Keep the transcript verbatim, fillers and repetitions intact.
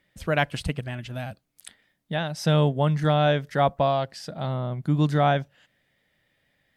threat actors take advantage of that? Yeah, so OneDrive, Dropbox, um, Google Drive.